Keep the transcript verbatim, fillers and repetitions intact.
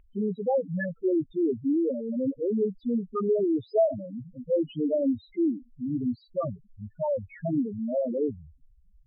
He was about halfway through a deal when an only too familiar sound approached him on the street, made him start and called trembling all over.